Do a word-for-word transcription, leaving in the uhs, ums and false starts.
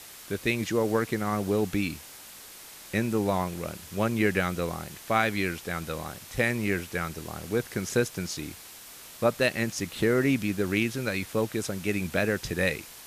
the things you are working on will be in the long run, one year down the line, five years down the line, ten years down the line, with consistency. Let that insecurity be the reason that you focus on getting better today.